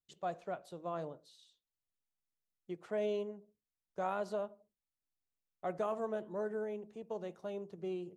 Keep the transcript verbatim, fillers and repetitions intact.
by threats of violence. Ukraine, Gaza, our government murdering people they claim to be